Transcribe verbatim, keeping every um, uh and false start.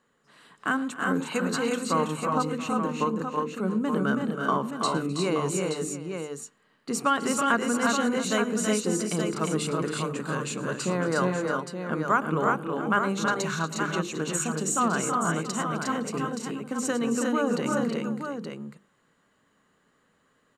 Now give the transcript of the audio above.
and prohibited from publishing the book for a minimum of two years. Despite this admonition, they persisted in publishing the controversial material, and Bradlaugh managed to have the judgment set aside on a technicality concerning the wording.